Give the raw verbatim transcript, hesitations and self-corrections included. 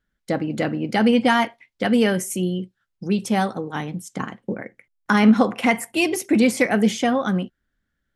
w w w dot w o c retail alliance dot org. I'm Hope Katz-Gibbs, producer of the show on the